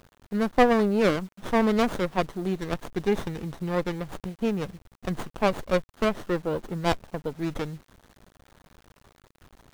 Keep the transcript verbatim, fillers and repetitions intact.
In the following year, Shalmaneser had to lead an expedition into northern Mesopotamia and suppress a fresh revolt in that troubled region.